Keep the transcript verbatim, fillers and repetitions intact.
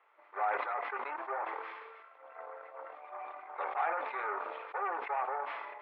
Dries out to deep water. The pilot gives full throttle